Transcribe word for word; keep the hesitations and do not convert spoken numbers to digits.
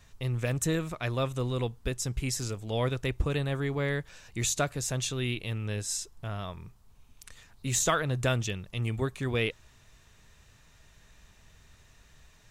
inventive. I love the little bits and pieces of lore that they put in everywhere. You're stuck essentially in this... Um, you start in a dungeon, and you work your way...